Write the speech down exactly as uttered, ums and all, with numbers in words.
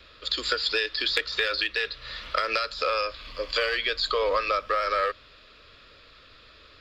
two fifty, two sixty as we did, and that's a, a very good score on that, Brian.